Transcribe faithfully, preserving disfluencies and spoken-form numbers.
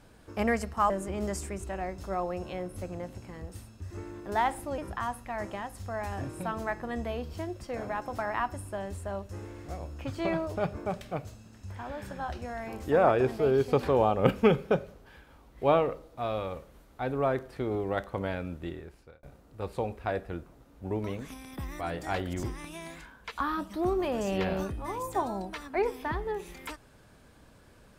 Energy policy industries that are growing in significance. Lastly, let's ask our guests for a song recommendation to wrap up our episode. So, oh. could you tell us about your song Yeah, it's, it's a so honor. Well, uh, I'd like to recommend this, uh, the song titled Blooming by I U. Ah, Blooming. Yeah. Oh, are you a fan of